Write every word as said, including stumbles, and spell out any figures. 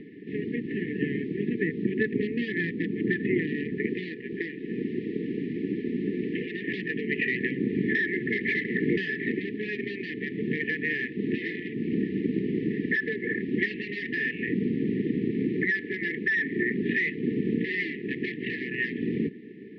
Potete tornare per cortesia segreteria? Sono a domicilio? Eh, non facciamo. Eh, si può fare domandare per cosa diretto. E dov'è? Piazza Martelli. Piazza Martelli? Sì.